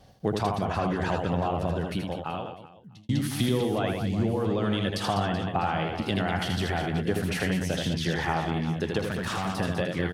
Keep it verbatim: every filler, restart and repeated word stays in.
we're talking about how you're helping a lot of other people out. Do you feel like you're learning a ton by the interactions you're having, the different training sessions you're having, the different content that you're